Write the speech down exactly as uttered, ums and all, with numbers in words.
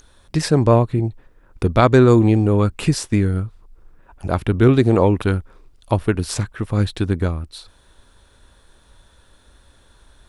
Disembarking, the Babylonian Noah kissed the earth, and after building an altar, offered a sacrifice to the gods.